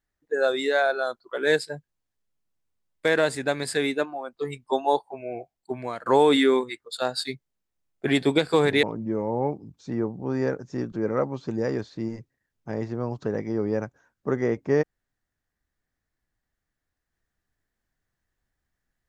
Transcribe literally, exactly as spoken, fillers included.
le da vida a la naturaleza, pero así también se evitan momentos incómodos como, como arroyos y cosas así. Pero ¿y tú qué escogerías? No, yo, si yo pudiera, si tuviera la posibilidad, yo sí, a mí sí me gustaría que lloviera. Porque es que